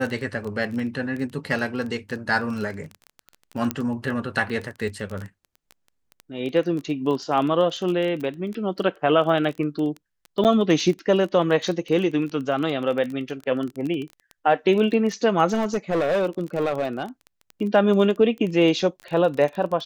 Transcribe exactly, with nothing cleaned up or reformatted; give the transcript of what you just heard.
দেখে থাকো, ব্যাডমিন্টনের কিন্তু খেলাগুলো দেখতে দারুণ লাগে, মন্ত্রমুগ্ধের মতো তাকিয়ে থাকতে ইচ্ছা করে। না, এটা তুমি ঠিক বলছো। আমারও আসলে ব্যাডমিন্টন অতটা খেলা হয় না, কিন্তু তোমার মতো শীতকালে তো আমরা একসাথে খেলি, তুমি তো জানোই আমরা ব্যাডমিন্টন কেমন খেলি। আর টেবিল টেনিসটা মাঝে মাঝে খেলা হয়, ওরকম খেলা হয় না। কিন্তু আমি মনে করি কি যে এইসব খেলা দেখার পাশাপাশি